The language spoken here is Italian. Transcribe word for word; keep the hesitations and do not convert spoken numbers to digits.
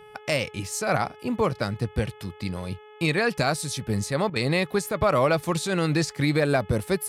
è e sarà importante per tutti noi. In realtà, se ci pensiamo bene, questa parola forse non descrive alla perfezione